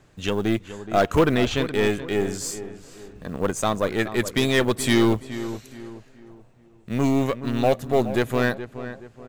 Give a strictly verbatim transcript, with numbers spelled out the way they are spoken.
agility. Uh, coordination is, is, and what it sounds like, it, it's being able to move multiple different